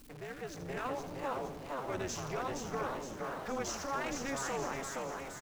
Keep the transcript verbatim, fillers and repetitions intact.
There is no hope for this young girl who is trying to do so right.